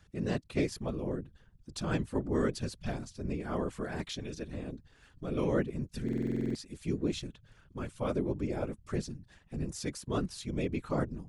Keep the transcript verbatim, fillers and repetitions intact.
In that case, my lord, the time for words has passed, and the hour for action is at hand. My lord, in three years, if you wish it, my father will be out of prison, and in six months you may be cardinal.